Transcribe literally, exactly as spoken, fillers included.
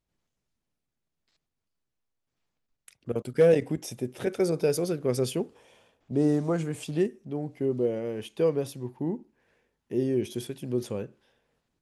Mais en tout cas, écoute, c'était très très intéressant cette conversation. Mais moi, je vais filer, donc euh, bah, je te remercie beaucoup et euh, je te souhaite une bonne soirée.